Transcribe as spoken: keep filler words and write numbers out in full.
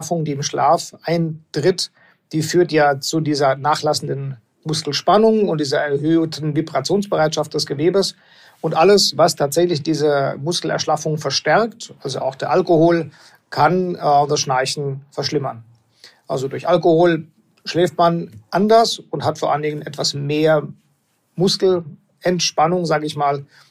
die im Schlaf eintritt, die führt ja zu dieser nachlassenden Muskelspannung und dieser erhöhten Vibrationsbereitschaft des Gewebes. Und alles, was tatsächlich diese Muskelerschlaffung verstärkt, also auch der Alkohol, kann äh, das Schnarchen verschlimmern. Also durch Alkohol schläft man anders und hat vor allen Dingen etwas mehr Muskelentspannung, sage ich mal,